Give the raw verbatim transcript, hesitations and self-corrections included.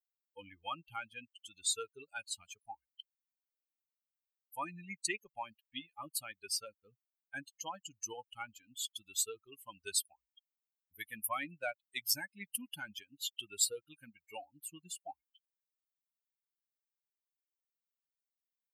only one tangent to the circle at such a point. Finally, take a point P outside the circle and try to draw tangents to the circle from this point. We can find that exactly two tangents to the circle can be drawn through this point.